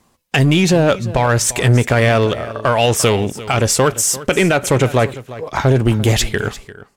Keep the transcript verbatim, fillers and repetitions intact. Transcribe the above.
Anita, Borisk, and Mikhail are also out of sorts, but in that sort of like, how did we get here?